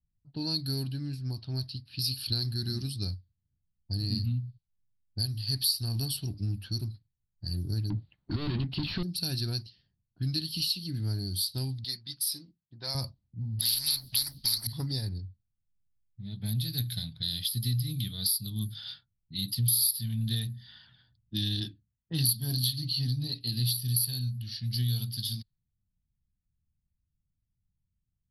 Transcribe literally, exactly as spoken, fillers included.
olan gördüğümüz matematik, fizik falan görüyoruz da Hı hani hı. ben hep sınavdan sonra unutuyorum. Yani öyle öğrenip geçiyorum sadece ben gündelik işçi gibiyim hani sınav ge- bitsin bir daha dönüp bakmam yani. Ya bence de kanka ya işte dediğin gibi aslında bu eğitim sisteminde e, ezbercilik yerine eleştirisel düşünce yaratıcılık